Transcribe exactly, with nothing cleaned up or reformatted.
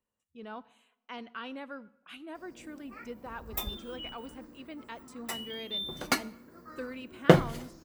you know? And I never, I never truly did that with Me Too. Like I always had, even at two hundred thirty pounds,